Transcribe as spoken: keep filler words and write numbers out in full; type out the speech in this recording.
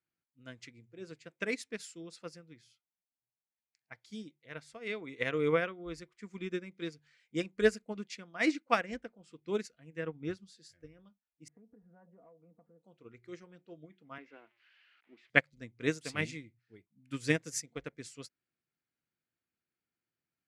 na antiga empresa, eu tinha três pessoas fazendo isso. Aqui era só eu, era, eu era o executivo líder da empresa. E a empresa, quando tinha mais de quarenta consultores, ainda era o mesmo sistema e sem precisar de alguém para fazer controle. Que hoje aumentou muito mais a, o espectro da empresa, tem Sim. mais de duzentas e cinquenta pessoas